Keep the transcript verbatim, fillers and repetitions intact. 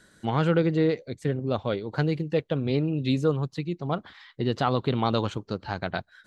মহাসড়কে যে অ্যাক্সিডেন্ট গুলো হয় ওখানে কিন্তু একটা মেইন রিজন হচ্ছে কি তোমার এই যে চালকের মাদকাসক্ত থাকাটা।